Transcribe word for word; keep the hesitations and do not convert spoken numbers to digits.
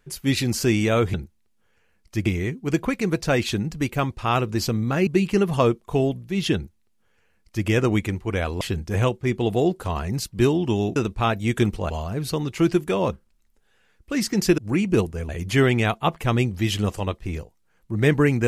It's Vision C E O to here with a quick invitation to become part of this amazing beacon of hope called Vision. Together we can put our mission to help people of all kinds build or the part you can play lives on the truth of God. Please consider rebuild their way during our upcoming Vision-a-thon appeal, remembering that